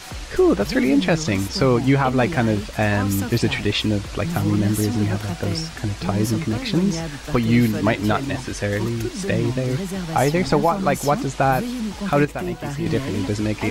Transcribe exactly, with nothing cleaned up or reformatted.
Cool, that's really interesting. So you have like kind of, um, there's a tradition of like family members and you have like those kind of ties and connections, but you might not necessarily stay there either. So what, like, what does that, how does that make you see it differently? Does it make it